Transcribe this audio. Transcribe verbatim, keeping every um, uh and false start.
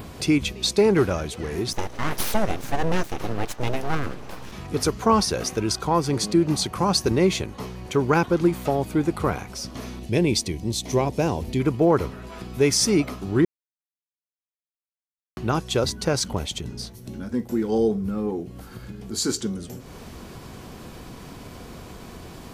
Teach standardized ways that aren't suited for the method in which many learn. It's a process that is causing students across the nation to rapidly fall through the cracks. Many students drop out due to boredom. They seek real, not just test questions. And I think we all know the system is